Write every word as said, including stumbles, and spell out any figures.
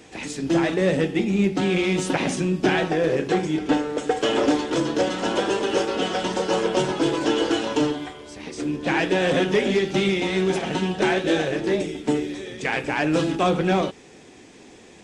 استحسنت على هديتي استحسنت على هديتي استحسنت على هديتي واستحسنت على هديتي رجعت على الطفنة